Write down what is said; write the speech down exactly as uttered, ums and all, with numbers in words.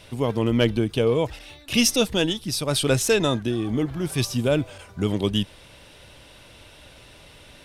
voir dans le Mac de Cahors Christophe Mali qui sera sur la scène hein, des Meules Bleues Festival le vendredi.